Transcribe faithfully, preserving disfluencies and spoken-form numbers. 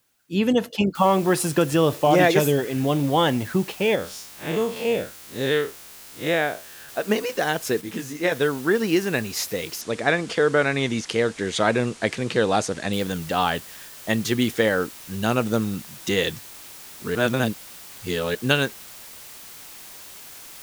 Even if King Kong versus Godzilla fought yeah, each other in one one, who cares? I don't care. Yeah. Uh, maybe that's it, because yeah, there really isn't any stakes. Like, I didn't care about any of these characters, so I didn't. I couldn't care less if any of them died. And to be fair, none of them did. None of none of